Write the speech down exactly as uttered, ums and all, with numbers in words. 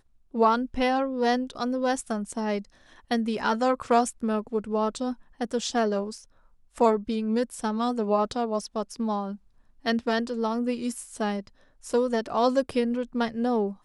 One pair went on the western side, and the other crossed Mirkwood Water at the shallows, for being midsummer the water was but small, and went along the east side, so that all the kindred might know